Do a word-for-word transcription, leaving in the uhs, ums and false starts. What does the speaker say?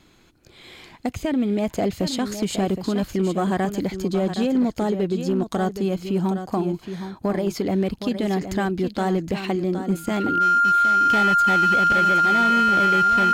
أكثر من مئة ألف شخص يشاركون في المظاهرات الاحتجاجية المطالبة بالديمقراطية في هونغ كونغ، والرئيس الأمريكي دونالد ترامب يطالب بحل إنساني. كانت هذه أبرز العناوين، وإليكم